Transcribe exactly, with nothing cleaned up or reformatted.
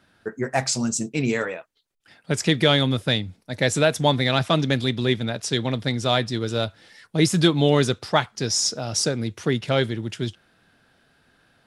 your excellence in any area. Let's keep going on the theme. Okay, so that's one thing. And I fundamentally believe in that too. One of the things I do as a, I used to do it more as a practice, uh, certainly pre-COVID, which was